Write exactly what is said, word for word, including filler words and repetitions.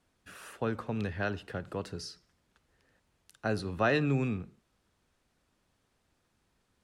vollkommene Herrlichkeit Gottes. Also, weil nun